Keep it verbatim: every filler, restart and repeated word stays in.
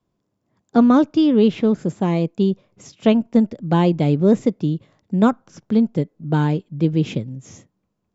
a multiracial society strengthened by diversity not splintered by divisions